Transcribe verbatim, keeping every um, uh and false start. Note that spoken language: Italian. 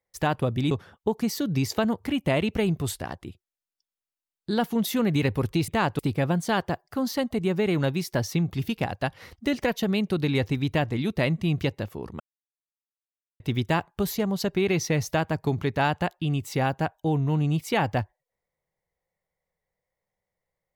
stato abilitato o che soddisfano criteri preimpostati. La funzione di reportistica avanzata consente di avere una vista semplificata del tracciamento delle attività degli utenti in piattaforma. Attività possiamo sapere se è stata completata, iniziata o non iniziata.